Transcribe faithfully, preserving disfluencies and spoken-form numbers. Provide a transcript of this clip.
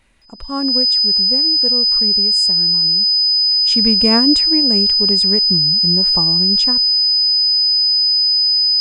upon which, with very little previous ceremony, she began to relate what is written in the following chapter.